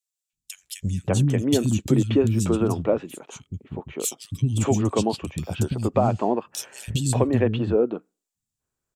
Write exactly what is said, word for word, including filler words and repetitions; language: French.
qui a, qui a mis un petit peu les pièces du puzzle en place et dit voilà, il faut que, il faut que je commence tout de suite. Là, je ne peux pas attendre. Premier épisode,